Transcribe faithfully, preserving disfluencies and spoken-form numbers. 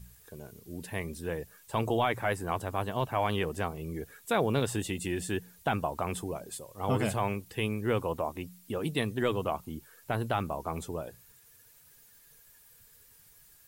可能 Wu-Tang 之类的，从国外开始，然后才发现哦，台湾也有这样的音乐。在我那个时期，其实是蛋堡刚出来的时候，然后我是从听热狗大鸡，有一点热狗大鸡，但是蛋堡刚出来。